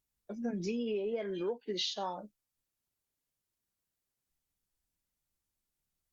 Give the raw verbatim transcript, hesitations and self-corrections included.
أصلا دي هي الروح للشعر.